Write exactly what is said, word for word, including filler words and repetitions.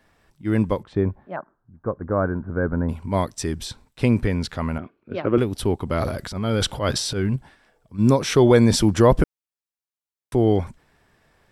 You're in boxing. Yeah. You've got the guidance of Ebony, Mark Tibbs. Kingpin's coming up. Let's yeah. have a little talk about that because I know that's quite soon. I'm not sure when this will drop. For